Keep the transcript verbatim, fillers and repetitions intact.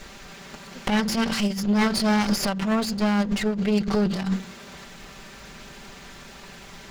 but he's not uh, supposed uh, to be good.